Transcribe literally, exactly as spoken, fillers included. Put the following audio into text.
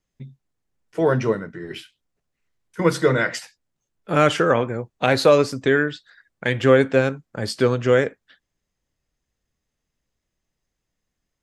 for enjoyment beers. Who wants to go next? Uh, sure, I'll go. I saw this in theaters. I enjoyed it then. I still enjoy it.